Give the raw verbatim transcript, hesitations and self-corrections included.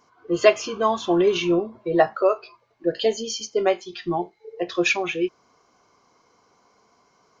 Les accidents sont légion et la coque doit quasi systématiquement être changée.